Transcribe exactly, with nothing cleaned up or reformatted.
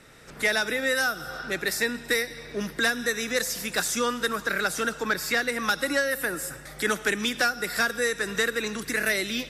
Que a la brevedad me presente un plan de diversificación de nuestras relaciones comerciales en materia de defensa, que nos permita dejar de depender de la industria israelí